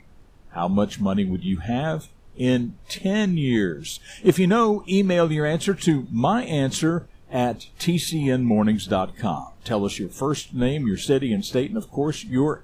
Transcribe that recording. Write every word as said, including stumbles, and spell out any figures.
How much money would you have in ten years? If you know, email your answer to myanswer at t c n mornings dot com. Tell us your first name, your city and state, and, of course, your